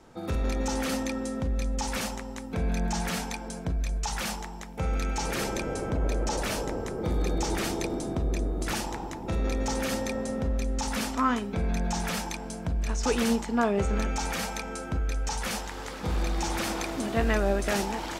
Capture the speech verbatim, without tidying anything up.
Fine. That's what you need to know, isn't it? I don't know where we're going next.